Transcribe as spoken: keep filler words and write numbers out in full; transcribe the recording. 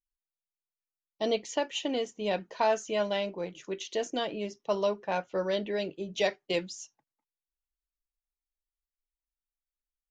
An exception is the Abkhazia language, which does not use paloka for rendering ejectives.